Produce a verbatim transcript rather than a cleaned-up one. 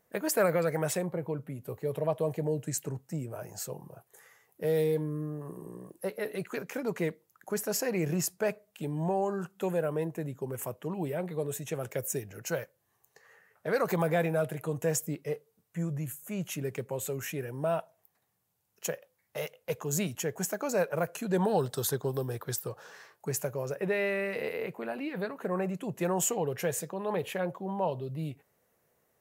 E questa è una cosa che mi ha sempre colpito, che ho trovato anche molto istruttiva, insomma. E, e, e credo che questa serie rispecchi molto veramente di come è fatto lui, anche quando si diceva il cazzeggio. Cioè, è vero che magari in altri contesti è più difficile che possa uscire, ma cioè, è, è così. Cioè, questa cosa racchiude molto, secondo me, questo, questa cosa. Ed è, è quella lì, è vero che non è di tutti, e non solo. Cioè, secondo me c'è anche un modo di